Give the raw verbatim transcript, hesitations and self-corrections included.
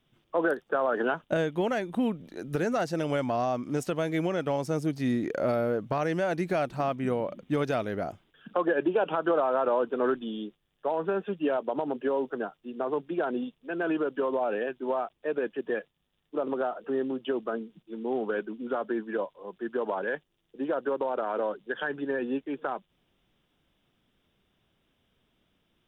ဟုတ်ကဲ့ကြားပါခင်ဗျာအဲကိုနိုင်အခုသတင်းစာရှင်းလင်းပွဲမှာမစ္စတာဘန်ကီမွန်းနဲ့ဒေါအောင်ဆန်းစုကြည်အဲဘာတွေများအဓိကထားပြီးတော့ပြောကြလဲဗျဟုတ်ကဲ့အဓိကထားပြောတာကတော့ကျွန်တော်တို့ဒီဒေါအောင်ဆန်းစုကြည်ကဘာမှမပြောဘူးခင်ဗျဒီနောက်ဆုံးပြီးကနီးနည်းနည်းလေးပဲပြောသွားတယ်သူကဧည့်သည်ဖြစ်တဲ့ကုလသမဂ္ဂအတွင်းမှုချုပ်ဘန်ကီမွန်းကိုပဲသူဦးစားပေးပြီးတော့ပေးပြောပါတယ်အဓိကပြောသွားတာကတော့ရခိုင်ပြည်နယ်အရေးကိစ္စ